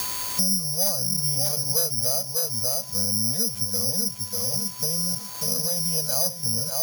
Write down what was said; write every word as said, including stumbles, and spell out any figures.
In one, he had read that, read that many years ago, famous Arabian alchemist.